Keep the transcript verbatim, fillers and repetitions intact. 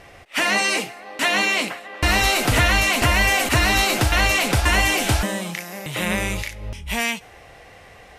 Hey, hey, hey, hey, hey, hey, hey, hey, hey, hey.